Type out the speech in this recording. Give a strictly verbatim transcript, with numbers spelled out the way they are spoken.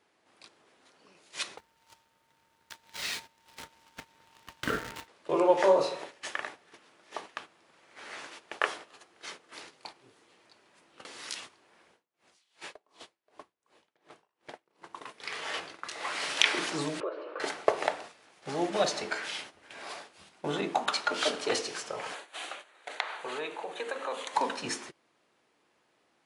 Тоже попалась. Зубастик. Зубастик. Уже и когти как когтястик стал. Уже и когти-то как когтистый.